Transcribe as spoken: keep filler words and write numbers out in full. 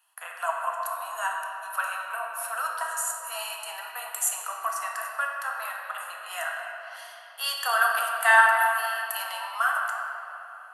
la oportunidad. Y por ejemplo, frutas eh, tienen veinticinco por ciento de descuento miércoles y viernes. Y todo lo que es carne y tienen martes